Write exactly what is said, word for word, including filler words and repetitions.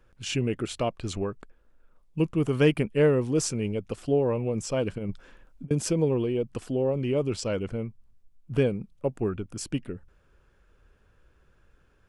The shoemaker stopped his work, looked with a vacant air of listening at the floor on one side of him, then similarly at the floor on the other side of him, then upward at the speaker.